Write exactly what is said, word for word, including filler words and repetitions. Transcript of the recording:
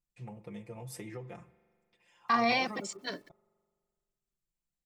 Timão também que eu não sei jogar. Ah, Adoro é? jogar. Mas,